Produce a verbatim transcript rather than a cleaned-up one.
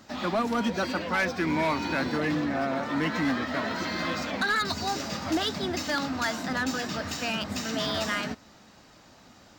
So what was it that surprised you most uh, during uh, making the film? Um, well, making the film was an unbelievable experience for me, and I'm